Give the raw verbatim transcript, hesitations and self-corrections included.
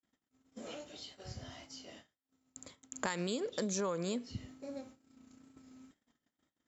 камин jony